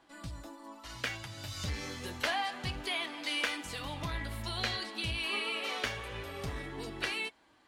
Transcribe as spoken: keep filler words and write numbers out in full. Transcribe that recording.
The perfect ending to a wonderful year will be